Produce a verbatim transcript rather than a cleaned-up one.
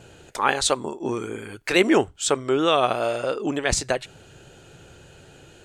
drejer sig om uh, Grêmio, som møder uh, Universidade.